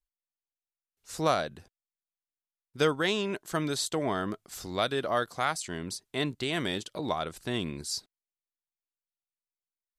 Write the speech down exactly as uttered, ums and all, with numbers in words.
Flood. The rain from the storm flooded our classrooms and damaged a lot of things.